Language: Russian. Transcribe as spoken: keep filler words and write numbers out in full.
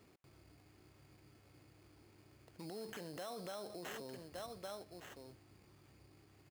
Булкин дал, дал, ушел. Булкин дал, дал, ушел.